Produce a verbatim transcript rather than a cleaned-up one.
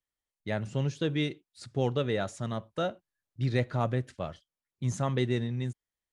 Yani sonuçta bir sporda veya sanatta bir rekabet var. İnsan bedeninin